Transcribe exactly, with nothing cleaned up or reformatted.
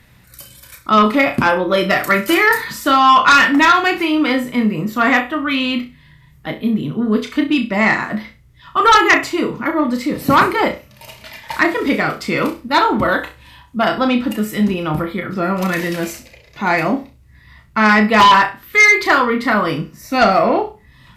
Okay, I will lay that right there. So uh, now my theme is ending. So I have to read an ending, ooh, which could be bad. Oh no, I got two. I rolled a two, so I'm good. I can pick out two. That'll work. But let me put this ending over here, so I don't want it in this pile. I've got fairy tale retelling. So